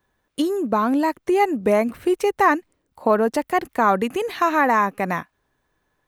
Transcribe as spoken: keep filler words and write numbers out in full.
ᱤᱧ ᱵᱟᱝ ᱞᱟᱹᱠᱛᱤᱭᱟᱱ ᱵᱮᱝᱠ ᱯᱷᱤ ᱪᱮᱛᱟᱱ ᱠᱷᱚᱨᱚᱪ ᱟᱠᱟᱱ ᱠᱟᱹᱣᱰᱤ ᱛᱮᱧ ᱦᱟᱦᱟᱲᱟ ᱟᱠᱟᱱᱟ ᱾